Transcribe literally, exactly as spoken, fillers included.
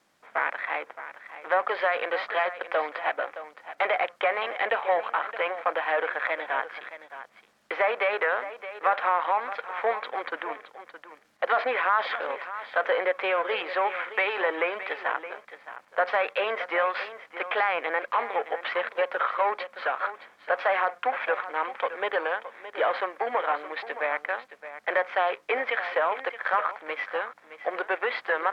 welke zij in de strijd betoond hebben, en de erkenning en de hoogachting van de huidige generatie. Zij deden wat haar hand vond om te doen. Het was niet haar schuld dat er in de theorie zoveel leemten zaten, dat zij eensdeels te klein en in andere opzicht weer te groot zag, dat zij haar toevlucht nam tot middelen die als een boemerang moesten werken en dat zij in zichzelf de kracht miste om de bewuste